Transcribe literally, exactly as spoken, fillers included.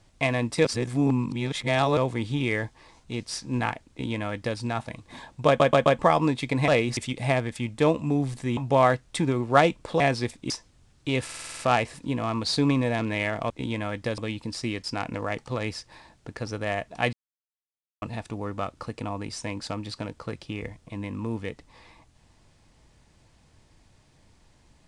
And until you scale over here, it's not, you know, it does nothing. But but but, but problem that you can have if you have if you don't move the bar to the right place, if if I, you know, I'm assuming that I'm there, you know, it does, but you can see it's not in the right place because of that. I don't have to worry about clicking all these things, so I'm just going to click here and then move it.